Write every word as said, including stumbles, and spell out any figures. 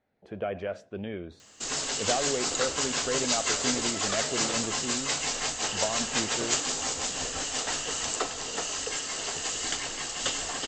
to digest the news. Evaluate carefully trading opportunities in equity indices, bond futures,